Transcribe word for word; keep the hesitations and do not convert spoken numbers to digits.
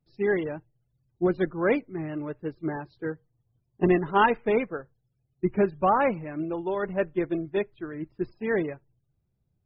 Syria, was a great man with his master and in high favor, because by him the Lord had given victory to Syria.